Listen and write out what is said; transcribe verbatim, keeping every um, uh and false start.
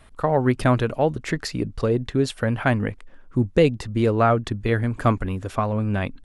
Karl recounted all the tricks he had played to his friend Heinrich, who begged to be allowed to bear him company the following night.